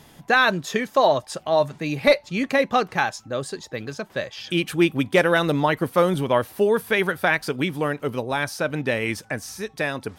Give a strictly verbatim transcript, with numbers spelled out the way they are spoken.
Dan, two thoughts of the hit U K podcast, No Such Thing as a Fish. Each week, we get around the microphones with our four favorite facts that we've learned over the last seven days and sit down to